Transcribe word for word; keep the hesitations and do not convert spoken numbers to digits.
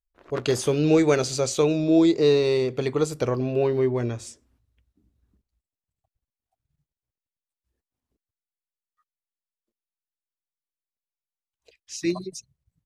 Porque son muy buenas, o sea, son muy eh, películas de terror muy, muy buenas. Sí,